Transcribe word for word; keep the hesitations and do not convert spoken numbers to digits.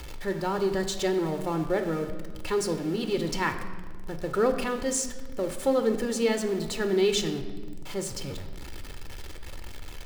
Her doughty Dutch general von Bredrode counseled immediate attack, but the girl countess, though full of enthusiasm and determination, hesitated.